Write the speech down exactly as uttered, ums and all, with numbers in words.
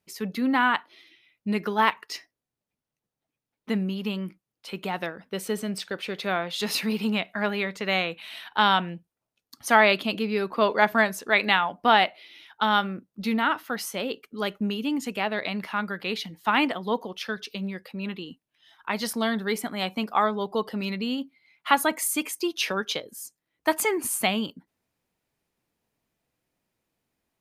So do not neglect the meeting together. This is in scripture too. I was just reading it earlier today. Um, sorry, I can't give you a quote reference right now, but um, do not forsake like meeting together in congregation. Find a local church in your community. I just learned recently, I think our local community has like sixty churches. That's insane.